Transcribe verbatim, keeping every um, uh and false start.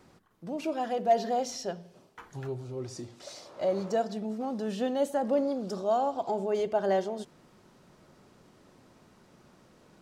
Bonjour Arel Bajresh. Bonjour, bonjour Lucie. Leader du mouvement de jeunesse abonyme Dror, envoyé par l'agence